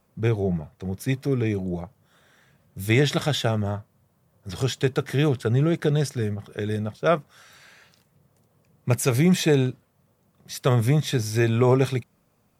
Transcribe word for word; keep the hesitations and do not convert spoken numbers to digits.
ברומא, אתה מוציא אותו לאירוע, ויש לך שמה, אני זוכר שתי תקריות, שאני לא אכנס אליהן עכשיו, מצבים של, שאתה מבין שזה לא הולך,